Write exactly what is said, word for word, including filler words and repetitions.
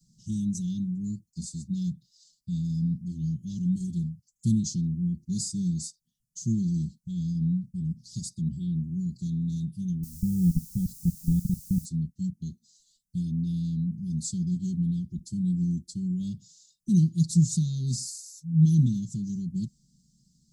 hands-on work. This is not, um, you know, automated finishing work. This is truly, um, you know, custom hand work, and, and, and I was very impressed with the attitudes and the people, and um, and so they gave me an opportunity to, uh, you know, exercise my mouth a little bit.